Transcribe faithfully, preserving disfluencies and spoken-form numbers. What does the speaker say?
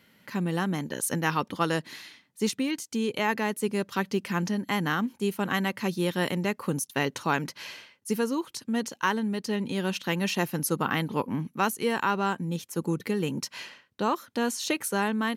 Camila Mendes in der Hauptrolle. Sie spielt die ehrgeizige Praktikantin Anna, die von einer Karriere in der Kunstwelt träumt. Sie versucht mit allen Mitteln, ihre strenge Chefin zu beeindrucken, was ihr aber nicht so gut gelingt. Doch das Schicksal meint